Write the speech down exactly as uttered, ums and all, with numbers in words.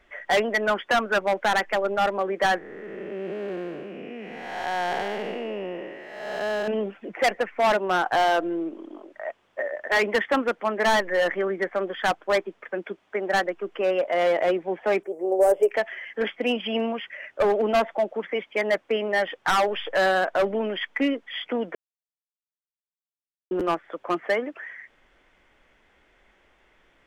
ainda não estamos a voltar àquela normalidade. De certa forma, ainda estamos a ponderar a realização do chá poético, portanto tudo dependerá daquilo que é a evolução epidemiológica. Restringimos o nosso concurso este ano apenas aos alunos que estudam no nosso concelho.